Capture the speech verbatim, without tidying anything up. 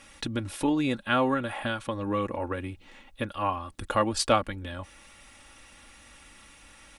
It had been fully an hour and a half on the road already, and ah, the car was stopping now.